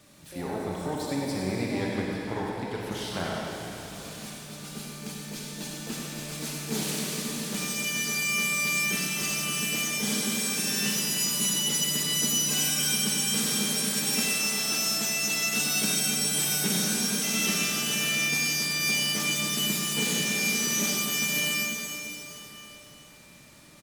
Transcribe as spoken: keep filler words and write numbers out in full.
Vanoggend godsdienst en hierdie week met Prof Pieter Versterk.